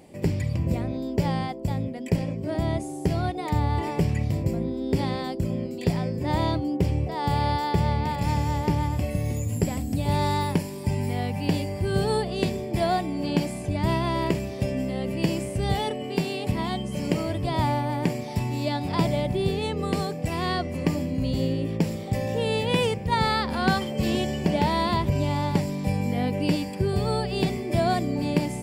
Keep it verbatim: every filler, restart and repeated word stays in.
yang datang dan terpesona mengagumi alam kita. Indahnya negeriku Indonesia, negeri serpihan surga yang ada di muka bumi kita. Oh indahnya negeriku Indonesia.